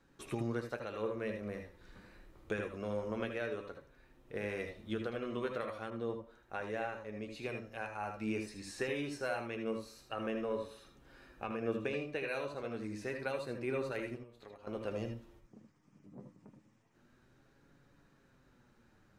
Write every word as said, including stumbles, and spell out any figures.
Costumbre, esta calor, me, me, pero no, no me queda de otra. Eh, yo también anduve trabajando allá en Michigan a, a dieciséis, a menos, a menos, a menos veinte grados, a menos dieciséis grados centígrados, ahí trabajando también.